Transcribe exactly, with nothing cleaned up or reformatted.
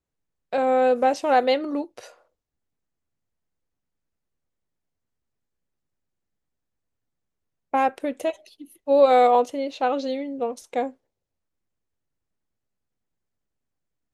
Euh, bah, sur la même loupe. Bah, peut-être qu'il faut euh, en télécharger une dans ce cas.